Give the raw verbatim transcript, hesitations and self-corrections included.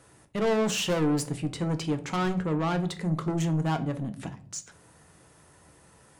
It all shows the futility of trying to arrive at a conclusion without definite facts.